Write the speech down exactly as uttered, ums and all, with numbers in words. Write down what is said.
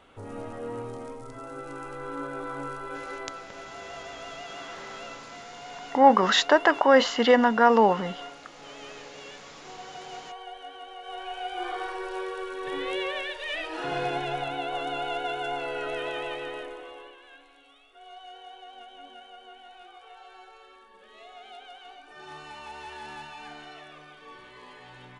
Google, что такое сиреноголовый?